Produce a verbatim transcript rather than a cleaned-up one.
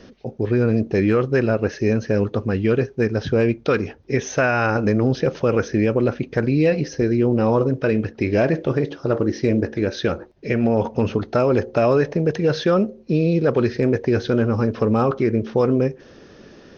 ocurrido en el interior de la residencia de adultos mayores de la ciudad de Victoria. Esa denuncia fue recibida por la Fiscalía y se dio una orden para investigar estos hechos a la Policía de Investigaciones. Hemos consultado el estado de esta investigación y la Policía de Investigaciones nos ha informado que el informe